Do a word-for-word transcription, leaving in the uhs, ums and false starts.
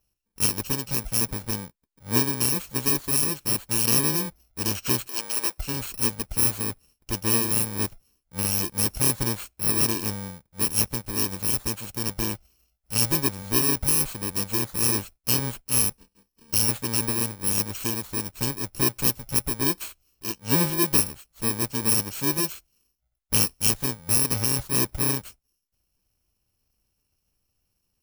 Uh, the prototype hype has been really nice with our photos, but it's not everything. It is just a piece of the puzzle to go along with my, my confidence already in what I think the Ravens offense is going to be. And I think it's very possible that Zay Flowers ends up as the number one wide receiver for the team. It could take a couple weeks. It usually does for rookie wide receivers. But I think by the halfway point,